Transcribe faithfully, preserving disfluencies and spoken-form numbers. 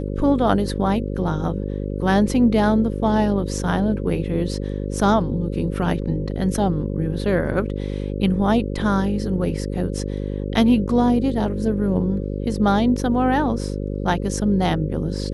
pulled on his white glove, glancing down the file of silent waiters, some looking frightened and some reserved, in white ties and waistcoats, and he glided out of the room, his mind somewhere else, like a somnambulist.